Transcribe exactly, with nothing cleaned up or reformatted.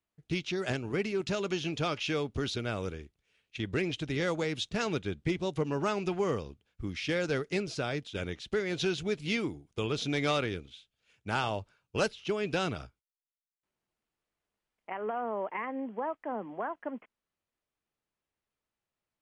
teacher, and radio television talk show personality. She brings to the airwaves talented people from around the world who share their insights and experiences with you, the listening audience. Now, let's join Donna. Hello and welcome. Welcome to